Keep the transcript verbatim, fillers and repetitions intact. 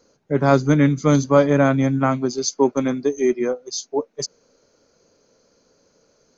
It has been influenced by Iranian languages spoken in the area.